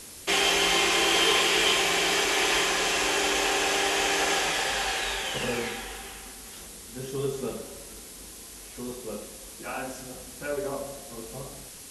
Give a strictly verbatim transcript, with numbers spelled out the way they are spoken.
The shoulders flat. Shoulders flat. Yeah, it's fairly up.